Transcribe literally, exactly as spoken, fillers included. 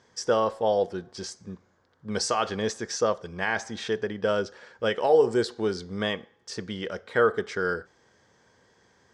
stuff, all the just misogynistic stuff, the nasty shit that he does. Like, all of this was meant to be a caricature